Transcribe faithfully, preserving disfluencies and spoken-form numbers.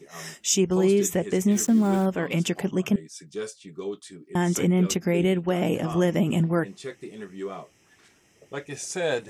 She believes that business and love are intricately connected and an integrated way of living and working. Check the interview out. Like I said,